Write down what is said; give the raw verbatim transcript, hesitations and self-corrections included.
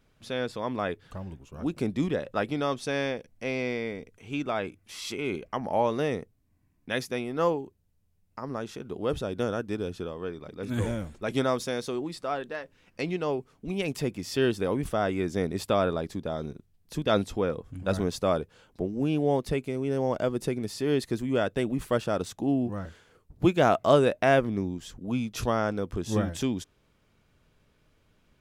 I'm saying? So I'm like, right. we can do that. Like, you know what I'm saying? And he like, shit, I'm all in. Next thing you know, I'm like, shit, the website done. I did that shit already. Like, let's go. Yeah. Like, you know what I'm saying? So we started that. And, you know, we ain't take it seriously. We five years in. It started like two thousand, twenty twelve. That's right. when it started. But we won't take it. We didn't want ever taking it serious because we, I think we fresh out of school. Right. We got other avenues we trying to pursue right. too.